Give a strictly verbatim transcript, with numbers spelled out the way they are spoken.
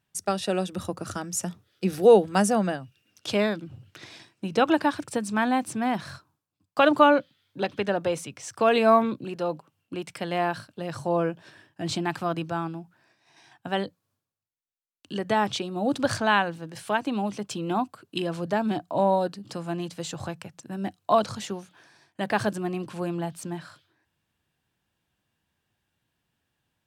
מספר שלוש בחוק החמסה. עברור, מה זה אומר? כן. לדאוג לקחת קצת זמן לעצמך. קודם כל, להקפיד על הבייסיקס. כל יום לדאוג, להתקלח, לאכול, על שינה כבר דיברנו. אבל לדעת שאימהות בכלל, ובפרט אימהות לתינוק, היא עבודה מאוד תובנית ושוחקת, ומאוד חשוב לקחת זמנים קבועים לעצמך.